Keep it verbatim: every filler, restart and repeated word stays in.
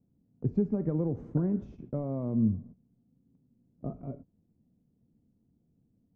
It's just like a little French, um, uh, uh,